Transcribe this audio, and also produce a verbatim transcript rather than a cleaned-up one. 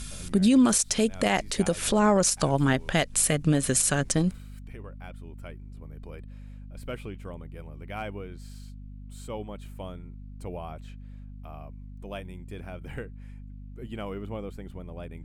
But you must take that to the flower stall, my pet, said Missus Sutton. They were absolute titans when they played, especially Terrell McGinley. The guy was so much fun to watch. Um, the Lightning did have their, you know, it was one of those things when the Lightning